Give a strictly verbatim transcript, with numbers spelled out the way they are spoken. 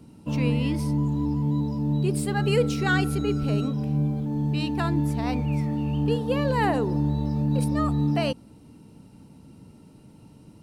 Trees, did some of you try to be pink? Be content. Be yellow. It's not big.